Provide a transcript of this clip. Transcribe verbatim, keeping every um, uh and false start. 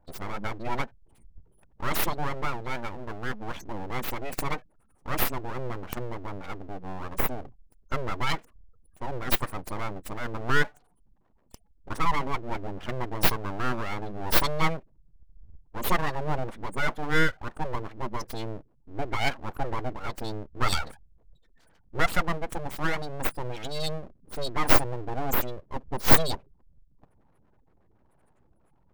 فلا نبي له، وأشهد أن لا إله إلا الله وحده لا شريك له، وأشهد أن محمدا عبده ورسوله. أما بعد، فإن أصدق الكلام كلام الله، وخير الهدي محمد صلى الله عليه وسلم، وشر الأمور محدثاتها، وكل محدثة بدعة، وكل بدعة ضلالة. مرحبا بكم إخواني المستمعين في درس من دروس التفسير.